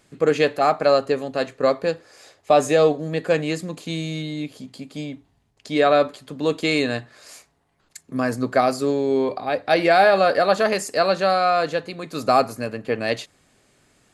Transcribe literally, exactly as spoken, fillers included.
projetar para ela ter vontade própria, fazer algum mecanismo que, que, que, que, que, ela, que tu bloqueie, né? Mas no caso, a, a I A, ela, ela, já, ela já, já tem muitos dados, né, da internet.